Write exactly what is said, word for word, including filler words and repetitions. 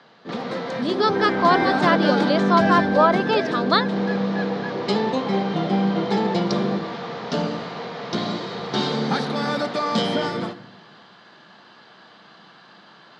निगमका कर्मचारीहरूले सफा गरेकै ठाउँमा